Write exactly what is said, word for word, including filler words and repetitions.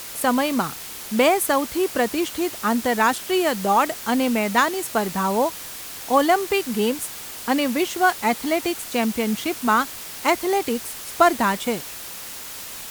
સમયમાં બે સૌથી પ્રતિષ્ઠિત આંતરરાષ્ટ્રીય દોડ અને મેદાની સ્પર્ધાઓ, ઓલિમ્પિક ગેમ્સ અને વિશ્વ એથ્લેટિક્સ ચેમ્પિયનશિપમાં એથ્લેટિક્સ સ્પર્ધા છે.